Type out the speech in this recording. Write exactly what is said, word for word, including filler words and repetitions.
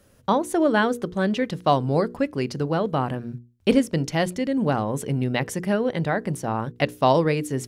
Also allows the plunger to fall more quickly to the well bottom. It has been tested in wells in New Mexico and Arkansas at fall rates as